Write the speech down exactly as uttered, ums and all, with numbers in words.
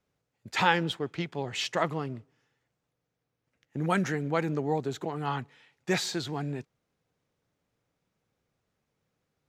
In times where people are struggling and wondering what in the world is going on, this is when it